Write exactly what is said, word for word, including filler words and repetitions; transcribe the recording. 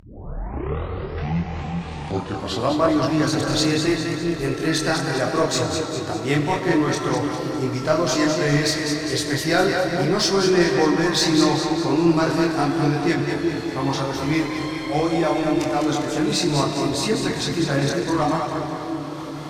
Porque pasarán varios días hasta siete, entre esta y la próxima. También porque nuestro invitado siempre es especial y no suele volver sino con un margen amplio de tiempo. Vamos a recibir hoy a un invitado especialísimo, a quien siempre que se cita en este programa